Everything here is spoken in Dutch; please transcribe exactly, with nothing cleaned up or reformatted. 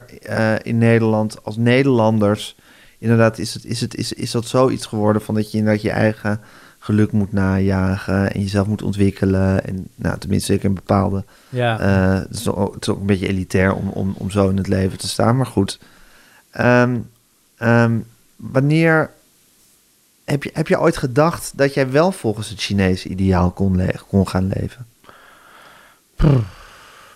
uh, in Nederland als Nederlanders... Inderdaad, is, het, is, het, is, is dat zoiets geworden van dat je inderdaad je eigen geluk moet najagen en jezelf moet ontwikkelen. En nou, tenminste zeker een bepaalde... Ja. Uh, het, is ook, het is ook een beetje elitair om, om, om zo in het leven te staan, maar goed. Um, um, wanneer... Heb je, heb je ooit gedacht dat jij wel volgens het Chinese ideaal kon, le- kon gaan leven?